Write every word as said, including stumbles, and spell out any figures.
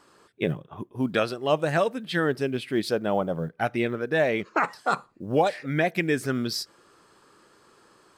You know, who, who doesn't love the health insurance industry? Said no one ever. At the end of the day, what mechanisms